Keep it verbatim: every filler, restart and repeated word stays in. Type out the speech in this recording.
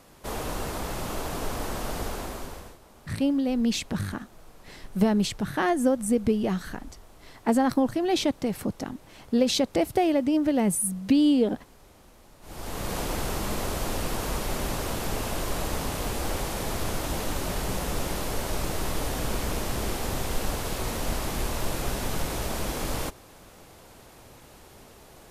הולכים למשפחה. והמשפחה הזאת זה ביחד. אז אנחנו הולכים לשתף אותם. לשתף את הילדים ולהסביר.